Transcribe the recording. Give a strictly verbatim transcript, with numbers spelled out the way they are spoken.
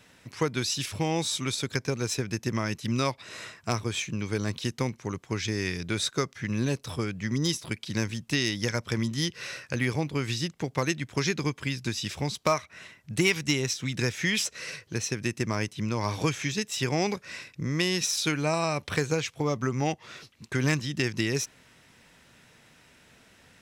Poids de Sifrance, le secrétaire de la C F D T Maritime Nord a reçu une nouvelle inquiétante pour le projet de Scope, une lettre du ministre qui l'invitait hier après-midi à lui rendre visite pour parler du projet de reprise de Sifrance par D F D S Louis Dreyfus. La C F D T Maritime Nord a refusé de s'y rendre, mais cela présage probablement que lundi D F D S